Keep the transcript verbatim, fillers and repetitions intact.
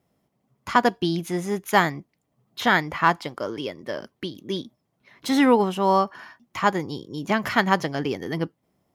他的鼻子是占占他整个脸的比例，就是如果说他的你你这样看他整个脸的那个